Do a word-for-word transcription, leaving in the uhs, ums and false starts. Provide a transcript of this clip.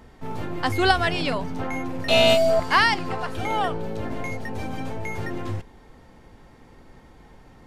Azul, amarillo. ¡Ay! ¿Qué pasó?